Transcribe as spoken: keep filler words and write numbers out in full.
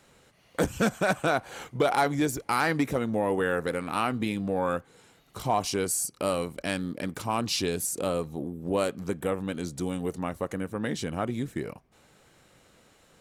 But I'm just, I'm becoming more aware of it, and I'm being more cautious of and and conscious of what the government is doing with my fucking information. How do you feel?